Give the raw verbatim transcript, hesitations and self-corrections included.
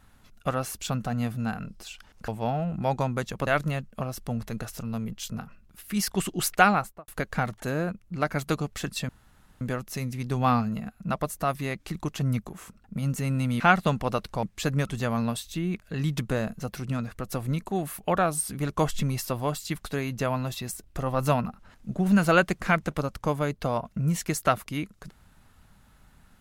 oraz sprzątanie wnętrz. Mogą być opodarnie oraz punkty gastronomiczne. Fiskus ustala stawkę karty dla każdego przedsiębiorcy indywidualnie na podstawie kilku czynników, między innymi kartą podatkową przedmiotu działalności, liczby zatrudnionych pracowników oraz wielkości miejscowości, w której działalność jest prowadzona. Główne zalety karty podatkowej to niskie stawki,